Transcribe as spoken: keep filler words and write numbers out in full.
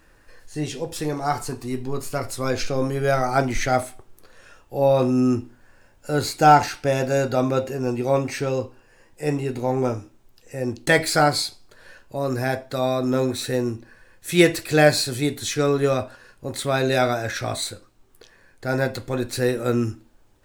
sich ob sie am achtzehnten Geburtstag zwei Stunden mir wäre angeschafft und ein Tag später damit in den Grundschule eingedrungen in Texas und hat da nungs in vierte Klasse, viertes Schuljahr und zwei Lehrer erschossen. Dann hat die Polizei einen